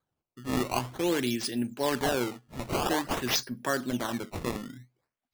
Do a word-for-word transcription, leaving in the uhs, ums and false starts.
The authorities in Bordeaux searched his compartment on the plane.